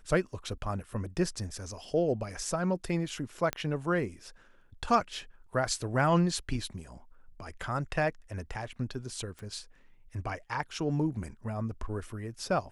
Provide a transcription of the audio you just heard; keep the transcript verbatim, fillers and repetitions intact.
Sight looks upon it from a distance as a whole by a simultaneous reflection of rays. Touch grasps the roundness piecemeal, by contact and attachment to the surface, and by actual movement round the periphery itself.